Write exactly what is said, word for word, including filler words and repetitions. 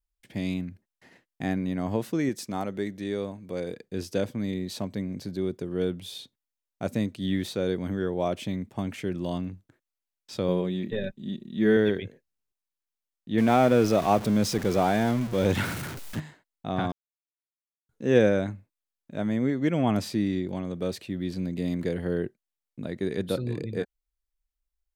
pain. And, you know, hopefully it's not a big deal, but it's definitely something to do with the ribs. I think you said it when we were watching, punctured lung. So you, yeah. you're Maybe. you're not as optimistic as I am, but um, yeah. I mean, we, we don't want to see one of the best Q Bs in the game get hurt. Like it, it, it, it